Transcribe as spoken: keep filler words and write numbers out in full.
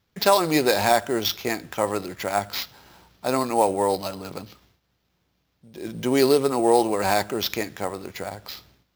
You're telling me that hackers can't cover their tracks? I don't know what world I live in. Do we live in a world where hackers can't cover their tracks?